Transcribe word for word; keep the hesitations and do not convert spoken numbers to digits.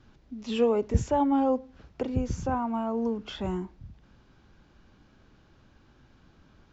джой ты самая пресамая лучшая